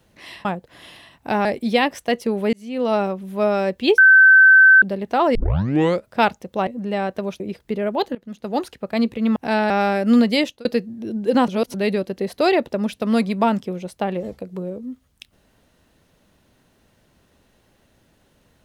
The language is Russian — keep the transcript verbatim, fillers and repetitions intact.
Я, кстати, увозила в Песне, куда летала, карты для того, чтобы их переработали, потому что в Омске пока не принимают. Ну, надеюсь, что это до нас жестко дойдет эта история, потому что многие банки уже стали как бы